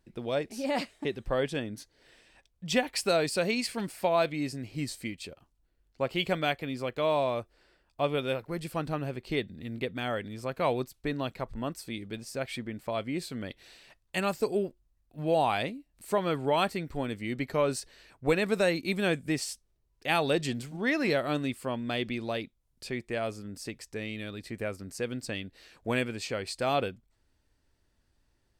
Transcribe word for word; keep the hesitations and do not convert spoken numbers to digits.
hit the weights, yeah. hit the proteins. Jax, though, so he's from five years in his future. Like, he come back and he's like, oh, I've got, like, where'd you find time to have a kid and get married? And he's like, oh, well, it's been like a couple of months for you, but it's actually been five years for me. And I thought, well, why? From a writing point of view, because whenever they, even though this, our legends really are only from maybe late two thousand sixteen, early two thousand seventeen, whenever the show started,